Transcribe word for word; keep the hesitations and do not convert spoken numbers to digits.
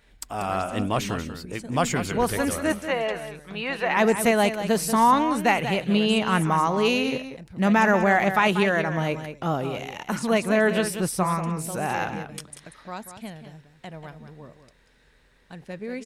Uh, and mushrooms. mushrooms. It, mushrooms well, since this is music, I would say like the songs that hit me on Molly, no matter where, if I hear it, I'm like, oh yeah. Like they're just the songs. Uh, across Canada and around the world. On February